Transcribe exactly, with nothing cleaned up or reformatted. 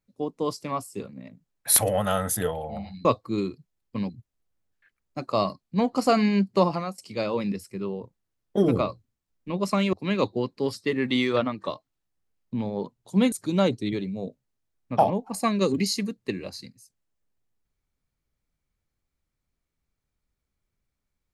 高騰してますよね。そうなんですよ。うまく、この、なんか、農家さんと話す機会が多いんですけど、なんか、農家さん曰く米が高騰している理由は、なんか、その米少ないというよりも、なんか農家さんが売り渋ってるらしいんです。